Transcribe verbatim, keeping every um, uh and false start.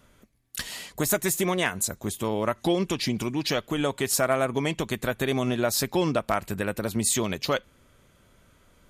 Questa testimonianza, questo racconto ci introduce a quello che sarà l'argomento che tratteremo nella seconda parte della trasmissione, cioè